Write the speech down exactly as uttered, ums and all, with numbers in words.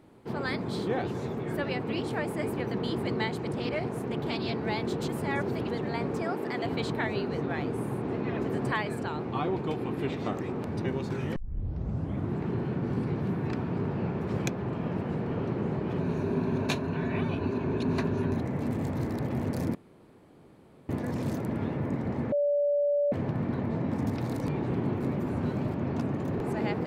For lunch? Yes. So we have three choices. We have the beef with mashed potatoes, the Kenyan ranch chusarapti with lentils, and the fish curry with rice. It's a Thai style. I will go for fish curry. Tables in here.